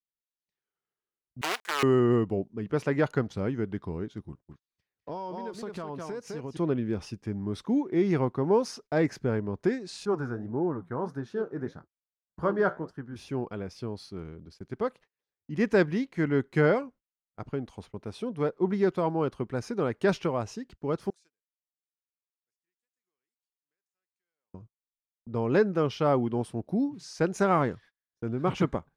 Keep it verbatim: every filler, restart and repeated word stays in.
Donc, euh, bon, bah, il passe la guerre comme ça, il va être décoré, c'est cool. cool. En mille neuf cent quarante-sept, il retourne à l'université de Moscou et il recommence à expérimenter sur des animaux, en l'occurrence des chiens et des chats. Première contribution à la science euh, de cette époque, il établit que le cœur, après une transplantation, doit obligatoirement être placé dans la cage thoracique pour être fonctionnel. Dans l'aine d'un chat ou dans son cou, ça ne sert à rien. Ça ne marche pas.